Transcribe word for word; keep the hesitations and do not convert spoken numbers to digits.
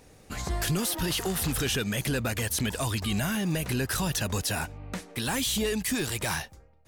Knusprig ofenfrische Meckle-Baguettes mit Original Meckle Kräuterbutter. Gleich hier im Kühlregal.